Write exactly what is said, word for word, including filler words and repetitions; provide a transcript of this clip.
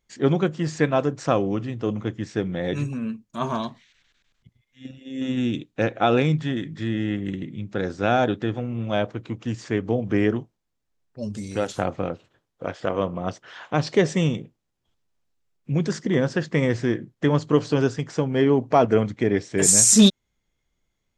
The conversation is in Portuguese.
Eu nunca quis ser nada de saúde, então eu nunca quis ser médico. Uhum. Aham. E é, além de, de empresário, teve uma época que eu quis ser bombeiro, que eu Bombeiro. achava, eu achava massa. Acho que assim, muitas crianças têm esse, têm umas profissões assim que são meio padrão de querer ser, né? Sim,